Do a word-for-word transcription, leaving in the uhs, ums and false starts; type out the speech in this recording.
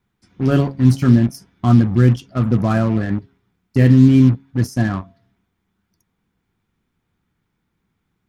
little instruments on the bridge of the violin, deadening the sound.